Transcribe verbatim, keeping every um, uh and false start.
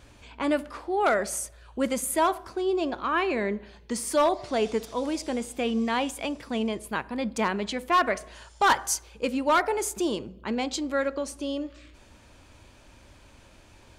And of course, with a self-cleaning iron, the sole plate that's always going to stay nice and clean, and it's not going to damage your fabrics. But if you are going to steam, I mentioned vertical steam,